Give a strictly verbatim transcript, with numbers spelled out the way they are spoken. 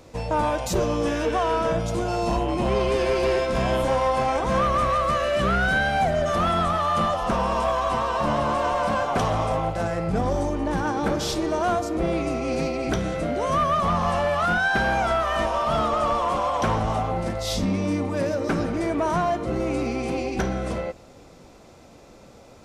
Our two hearts will meet, for I, I love her. And I know now she loves me, and I hope that she will hear my plea.